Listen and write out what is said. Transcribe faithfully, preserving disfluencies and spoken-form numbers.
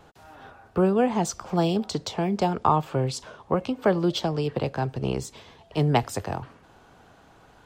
Brewer has claimed to turn down offers working for lucha libre companies in Mexico.